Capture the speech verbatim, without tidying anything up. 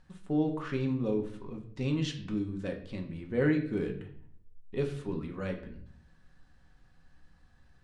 Full cream loaf of Danish Blue that can be very good if fully ripened.